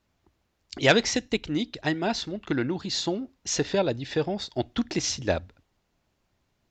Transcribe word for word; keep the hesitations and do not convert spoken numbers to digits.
Et avec cette technique, Aymas montre que le nourrisson sait faire la différence en toutes les syllabes.